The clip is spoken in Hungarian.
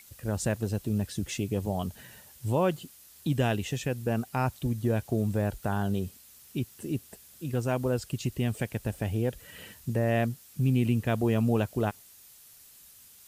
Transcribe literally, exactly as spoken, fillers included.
a szervezetünknek szüksége van. Vagy ideális esetben át tudja konvertálni. Itt, itt igazából ez kicsit ilyen fekete-fehér, de minél inkább olyan molekulák